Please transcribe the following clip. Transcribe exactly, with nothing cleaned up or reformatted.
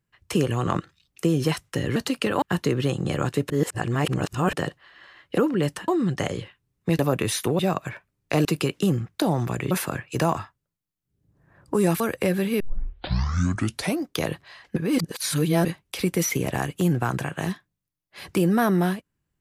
till honom. Det är jätteroligt. Jag tycker om att du ringer och att vi prisar mig och har det. Jag är roligt om dig. Med vad du står och gör. Eller tycker inte om vad du gör för idag. Och jag får överhuvud hur du tänker. Nu är det så jag kritiserar invandrare. Din mamma